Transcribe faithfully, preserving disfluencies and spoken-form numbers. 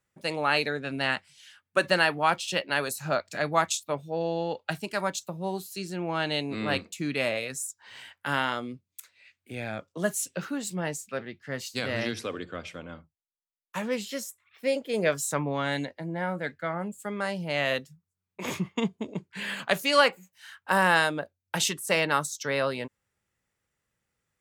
something lighter than that. But then I watched it and I was hooked. I watched the whole, I think I watched the whole season one in mm. like two days. Um, yeah. Let's, who's my celebrity crush today? Yeah, who's your celebrity crush right now? I was just thinking of someone and now they're gone from my head. I feel like um, I should say an Australian.